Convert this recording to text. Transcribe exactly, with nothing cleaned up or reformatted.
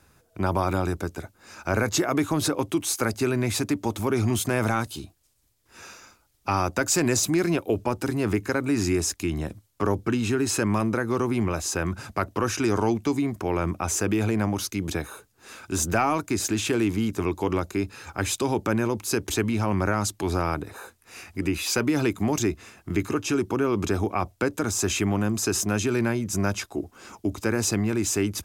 Nabádal je Petr. Radši, abychom se odtud ztratili, než se ty potvory hnusné vrátí. A tak se nesmírně opatrně vykradli z jeskyně, proplížili se mandragorovým lesem, pak prošli routovým polem a seběhli na mořský břeh. Z dálky slyšeli vít vlkodlaky, až z toho Penelopce přebíhal mráz po zádech. Když seběhli k moři, vykročili podél břehu a Petr se Šimonem se snažili najít značku, u které se měli sejít s